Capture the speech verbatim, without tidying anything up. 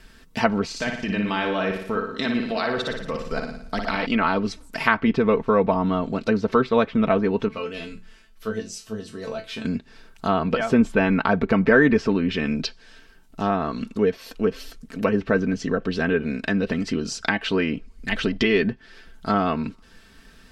have respected in my life for, I mean, well, I respected both of them. Like, I, you know, I was happy to vote for Obama when it was the first election that I was able to vote in for his, for his reelection. Um, but yeah. since then I've become very disillusioned, um, with, with what his presidency represented and, and the things he was actually, actually did. Um,